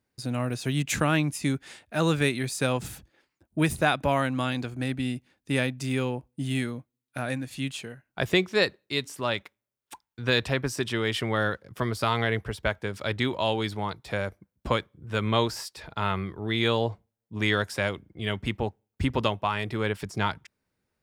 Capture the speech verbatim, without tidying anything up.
as an artist? Are you trying to elevate yourself with that bar in mind of maybe the ideal you uh, in the future? I think that it's like the type of situation where, from a songwriting perspective, I do always want to put the most um, real lyrics out. You know, people people don't buy into it if it's not